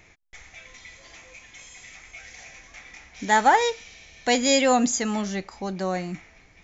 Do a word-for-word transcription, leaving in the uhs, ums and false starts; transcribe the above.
давай подеремся мужик худой